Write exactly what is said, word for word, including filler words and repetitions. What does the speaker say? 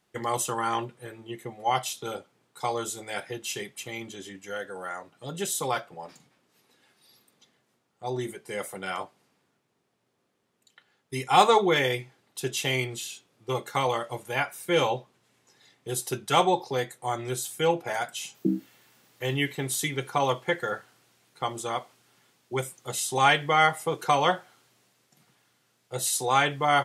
your mouse around, and you can watch the colors in that head shape change as you drag around. I'll just select one. I'll leave it there for now. The other way to change the color of that fill is to double click on this fill patch, and you can see the color picker comes up with a slide bar for color, a slide bar